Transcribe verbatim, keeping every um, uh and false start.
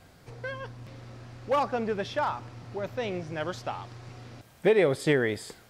Welcome to the shop, where things never stop. Video series.